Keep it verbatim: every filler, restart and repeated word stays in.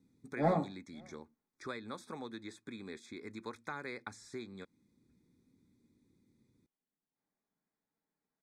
per ogni litigio, cioè il nostro modo di esprimerci e di portare a segno